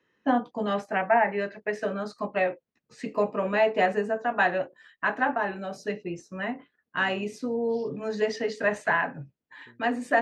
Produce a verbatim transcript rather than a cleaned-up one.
Tanto com o nosso trabalho e outra pessoa não se, compre, se compromete, às vezes atrapalha, atrapalha o nosso serviço, né? Aí isso nos deixa estressado. Mas isso é